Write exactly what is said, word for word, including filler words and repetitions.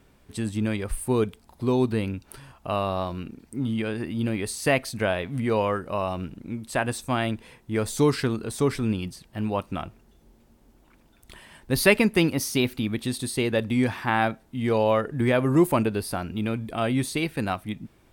which is, you know, your food, clothing, um, your, you know, your sex drive, your um, satisfying your social uh, social needs and whatnot. The second thing is safety, which is to say that do you have your do you have a roof under the sun? You know, are you safe enough? You,